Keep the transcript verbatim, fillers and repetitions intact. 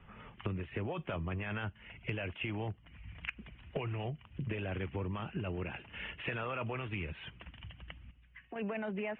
donde se vota mañana el archivo o no de la reforma laboral. Senadora, buenos días. Muy buenos días,